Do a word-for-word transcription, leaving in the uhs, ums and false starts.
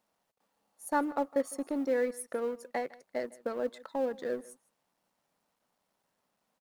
Some of the secondary schools act as village colleges.